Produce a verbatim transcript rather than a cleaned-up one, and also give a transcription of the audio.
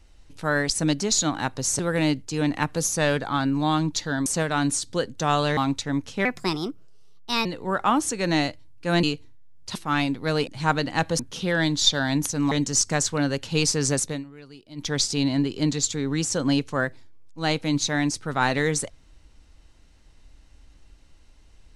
For some additional episodes, we're going to do an episode on long-term, episode on split dollar long-term care planning. And we're also going to go into to find really have an episode on care insurance and, and discuss one of the cases that's been really interesting in the industry recently for life insurance providers.